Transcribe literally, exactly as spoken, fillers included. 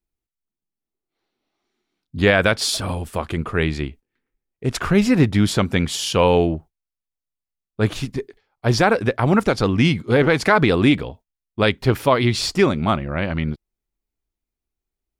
Yeah, that's so fucking crazy. It's crazy to do something so... Like, is that... A, I wonder if that's illegal. It's got to be illegal. Like, to fuck... You're stealing money, right? I mean...